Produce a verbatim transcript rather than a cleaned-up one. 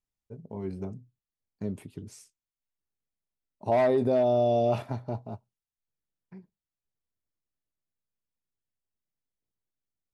O yüzden hemfikiriz. Hayda.